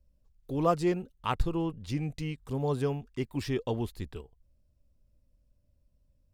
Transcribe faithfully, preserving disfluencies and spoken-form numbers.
Collagen আঠারো জিনটি chromosome একুশে অবস্থিত।